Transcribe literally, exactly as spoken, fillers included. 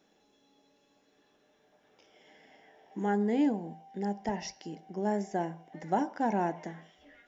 money наташки глаза два карата